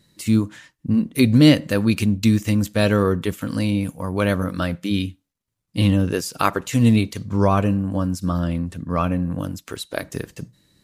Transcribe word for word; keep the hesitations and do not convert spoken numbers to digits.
to admit that we can do things better or differently or whatever it might be. You know, this opportunity to broaden one's mind, to broaden one's perspective, to